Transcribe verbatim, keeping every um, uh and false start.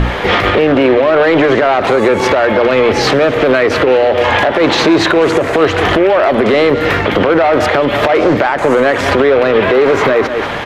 Indy one, Rangers got off to a good start. Delaney Smith, the nice goal. F H C scores the first four of the game, but the Bird Dogs come fighting back with the next three. Elena Davis, nice.